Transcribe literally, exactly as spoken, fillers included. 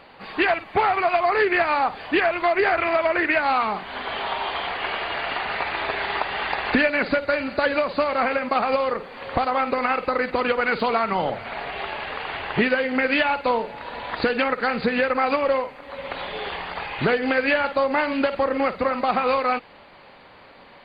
y el pueblo de Bolivia y el gobierno de Bolivia. Tiene setenta y dos horas el embajador para abandonar territorio venezolano. Y de inmediato, señor canciller Maduro, de inmediato mande por nuestro embajador a